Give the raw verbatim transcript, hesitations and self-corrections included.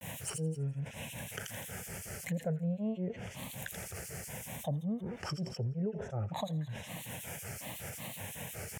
คือตอนนี้ผมคือผมมีลูกสามคน